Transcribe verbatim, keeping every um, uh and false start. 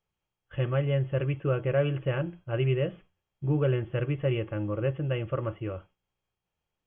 Gmailen zerbitzuak erabiltzean, adibidez, Googlen zerbitzarietan gordetzen da informazioa.